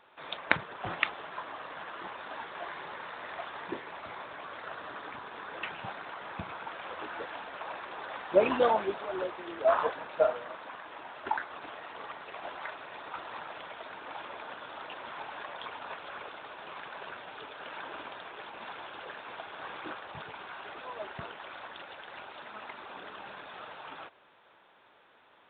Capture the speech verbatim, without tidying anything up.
Let me know which one making the opposite side.